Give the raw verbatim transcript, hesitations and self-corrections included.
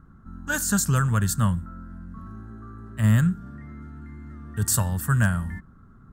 Let's just learn what is known. And that's all for now.